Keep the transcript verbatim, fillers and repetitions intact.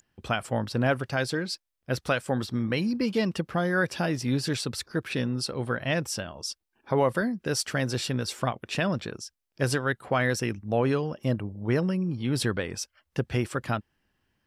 platforms and advertisers, as platforms may begin to prioritize user subscriptions over ad sales. However, this transition is fraught with challenges, as it requires a loyal and willing user base to pay for content.